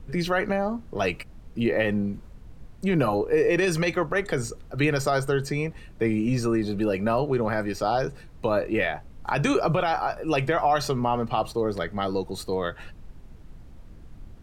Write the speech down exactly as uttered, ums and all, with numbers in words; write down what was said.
these right now. Like, yeah, and you know, it, it is make or break because being a size thirteen, they easily just be like, no, we don't have your size. But yeah, I do. But I, I like there are some mom and pop stores like my local store